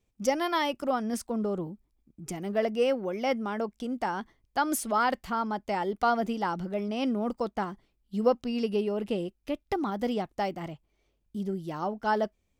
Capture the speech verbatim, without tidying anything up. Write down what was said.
ಜನನಾಯಕ್ರು ಅನ್ನಿಸ್ಕೊಂಡೋರು ಜನಗಳ್ಗೆ ಒಳ್ಳೇದ್ ಮಾಡೋಕ್ಕಿಂತ ತಮ್ ಸ್ವಾರ್ಥ ಮತ್ತೆ ಅಲ್ಪಾವಧಿ ಲಾಭಗಳ್ನೇ ನೋಡ್ಕೊತಾ ಯುವ ಪೀಳಿಗೆಯೋರ್ಗೆ ಕೆಟ್ಟ ಮಾದರಿಯಾಗ್ತಾ ಇದಾರೆ. ಇದು ಯಾವ್ ಕಾಲಕ್